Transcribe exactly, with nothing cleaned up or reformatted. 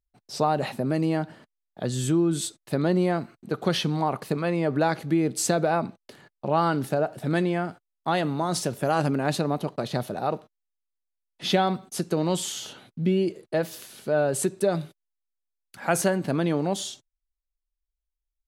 صالح ثمانية، عزوز ثمانية، The Question Mark ثمانية، بلاك بيرد سبعة، ران ثمانية، I am Monster ثلاثة من عشرة، ما أتوقع شاف العرض، هشام ستة ونص، بي اف ستة، حسن ثمانية ونص،